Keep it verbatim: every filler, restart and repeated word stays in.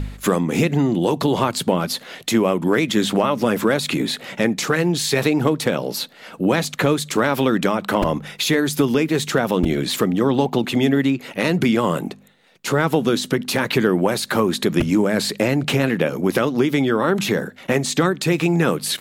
From hidden local hotspots to outrageous wildlife rescues and trend-setting hotels, West Coast Traveler dot com shares the latest travel news from your local community and beyond. Travel the spectacular west coast of the U S and Canada without leaving your armchair and start taking notes